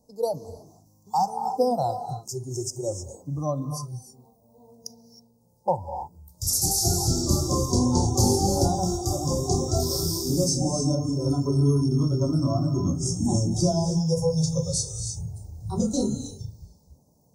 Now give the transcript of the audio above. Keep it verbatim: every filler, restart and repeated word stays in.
την κρέμα. Άρα η μητέρα ξεκίνησε τις κρέμες. Την πρόληψη. Ω. Δεν σου πω για ένα πολύ γρήγορο δεκαμένο ανέκδοτο. Ποια είναι η διαφορά μιας κότας? Από τι?